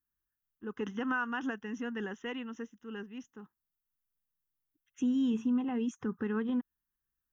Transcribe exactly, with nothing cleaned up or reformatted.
lo que llamaba más la atención de la serie, no sé si tú la has visto. Sí, sí me la he visto, pero oye,